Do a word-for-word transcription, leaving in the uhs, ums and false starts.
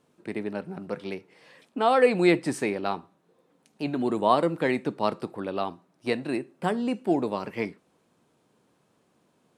பிரிவினர் நண்பர்களே, நாளை முயற்சி செய்யலாம், இன்னும் ஒரு வாரம் கழித்து பார்த்து கொள்ளலாம் என்று தள்ளி போடுவார்கள்.